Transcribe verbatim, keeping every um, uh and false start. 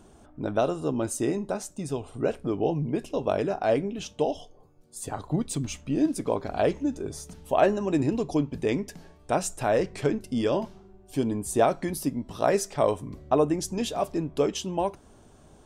Und dann werdet ihr mal sehen, dass dieser Red River mittlerweile eigentlich doch sehr gut zum Spielen sogar geeignet ist. Vor allem, wenn man den Hintergrund bedenkt, das Teil könnt ihr für einen sehr günstigen Preis kaufen. Allerdings nicht auf den deutschen Markt.